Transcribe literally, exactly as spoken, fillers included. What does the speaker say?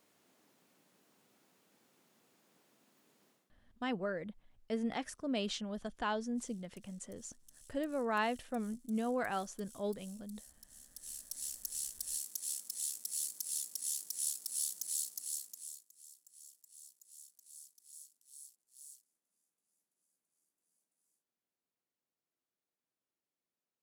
My word is an exclamation with a thousand significances. Could have arrived from nowhere else than Old England.